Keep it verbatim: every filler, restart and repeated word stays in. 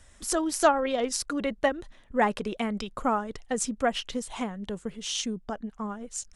So sorry I scooted them, Raggedy Andy cried as he brushed his hand over his shoe-button eyes.